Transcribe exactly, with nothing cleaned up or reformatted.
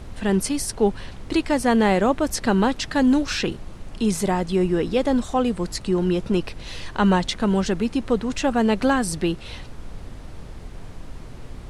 Francisku prikazana je robotska mačka Nushi. Izradio ju je jedan hollywoodski umjetnik, a mačka može biti podučavana glazbi.